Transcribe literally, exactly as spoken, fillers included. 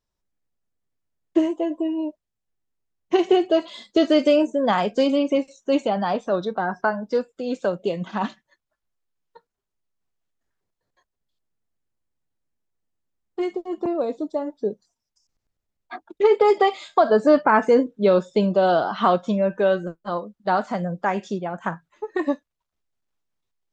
对对对对对对，就最近是哪最近最最喜欢哪一首，我就把它放，就第一首点它。对对对，我也是这样子。对对对，或者是发现有新的好听的歌之后，然后才能代替掉它。